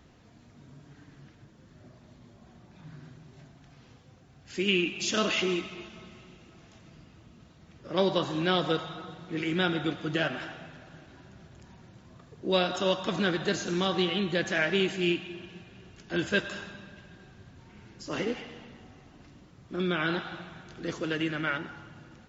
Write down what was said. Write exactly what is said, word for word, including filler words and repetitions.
في شرح روضة الناظر للإمام ابن قدامة، وتوقفنا في الدرس الماضي عند تعريف الفقه. صحيح؟ من معنا؟ الإخوة الذين معنا